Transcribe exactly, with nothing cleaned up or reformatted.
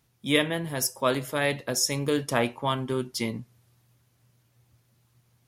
Yemen has qualified a single taekwondo jin.